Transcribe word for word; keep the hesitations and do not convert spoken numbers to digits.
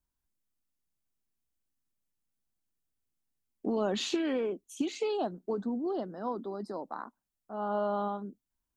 我是其实也我徒步也没有多久吧，呃，